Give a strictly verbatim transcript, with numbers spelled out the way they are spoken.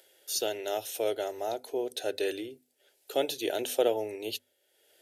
Sein Nachfolger Marco Tardelli konnte die Anforderungen nicht